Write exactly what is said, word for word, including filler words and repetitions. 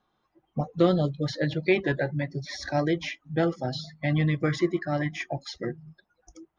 MacDonald was educated at Methodist College, Belfast and University College, Oxford.